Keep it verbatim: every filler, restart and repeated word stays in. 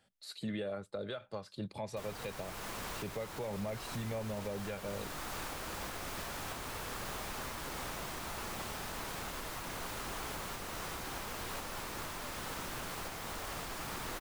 ce qui lui reste à faire parce qu'il prend sa retraite à, je sais pas quoi, au maximum, on va dire. Euh,